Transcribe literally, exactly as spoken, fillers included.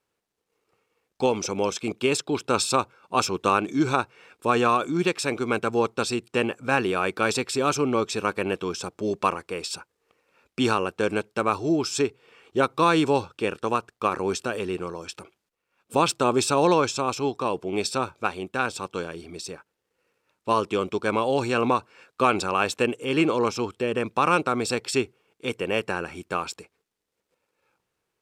Komsomolskin keskustassa asutaan yhä vajaa yhdeksänkymmentä vuotta sitten väliaikaiseksi asunnoiksi rakennetuissa puuparakeissa. Pihalla törnöttävä huussi ja kaivo kertovat karuista elinoloista. Vastaavissa oloissa asuu kaupungissa vähintään satoja ihmisiä. Valtion tukema ohjelma kansalaisten elinolosuhteiden parantamiseksi etenee täällä hitaasti.